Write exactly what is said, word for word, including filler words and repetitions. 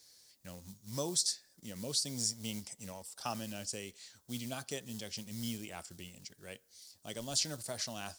you know, most, you know, most things being, you know, common, I'd say we do not get an injection immediately after being injured, right? Like unless you're in a professional ath-